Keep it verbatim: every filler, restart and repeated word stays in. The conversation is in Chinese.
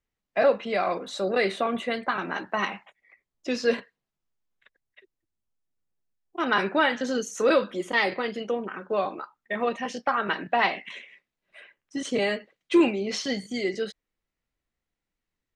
L P L 首位双圈大满贯，就是大满贯，就是所有比赛冠军都拿过了嘛。然后他是大满贯，之前著名事迹就是